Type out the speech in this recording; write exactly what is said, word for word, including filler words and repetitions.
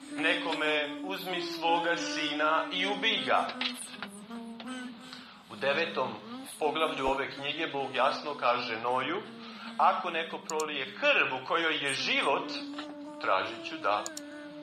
nekome uzmi svoga sina i ubij ga. U devetom poglavlju ove knjige Bog jasno kaže Noju, ako neko prolije krv u kojoj je život, tražit ću da